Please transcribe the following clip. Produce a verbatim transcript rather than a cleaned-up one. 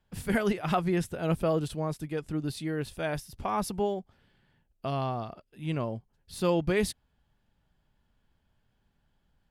fairly obvious the N F L just wants to get through this year as fast as possible. Uh, you know, so basically,